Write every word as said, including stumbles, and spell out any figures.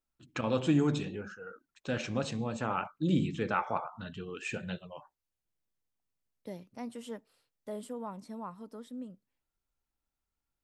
找到最优解，就是在什么情况下利益最大化，那就选那个咯。对，但就是等于说往前往后都是命。